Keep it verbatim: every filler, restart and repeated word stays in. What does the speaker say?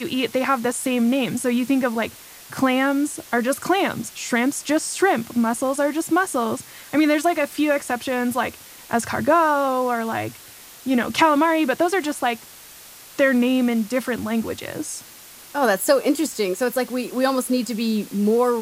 you eat, they have the same name. So you think of like clams are just clams, shrimp's just shrimp, mussels are just mussels. I mean, there's like a few exceptions like escargot or like, you know, calamari, but those are just like their name in different languages. Oh, that's so interesting. So it's like we, we almost need to be more